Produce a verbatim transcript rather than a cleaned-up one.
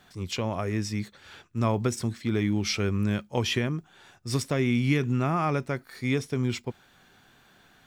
a jest ich na obecną chwilę już osiem. Zostaje jedna, ale tak jestem już po